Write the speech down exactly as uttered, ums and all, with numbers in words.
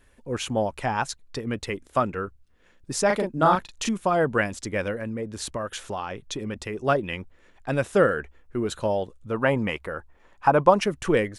or small cask, to imitate thunder. The second knocked two firebrands together and made the sparks fly, to imitate lightning. And the third, who was called the Rainmaker, had a bunch of twigs